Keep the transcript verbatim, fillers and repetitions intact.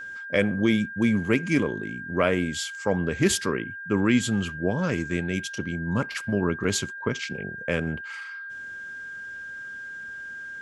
And we, we regularly raise from the history the reasons why there needs to be much more aggressive questioning and